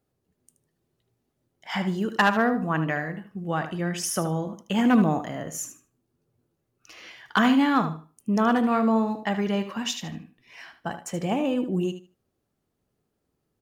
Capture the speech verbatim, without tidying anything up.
Have you ever wondered what your soul animal is? I know, not a normal everyday question, but today we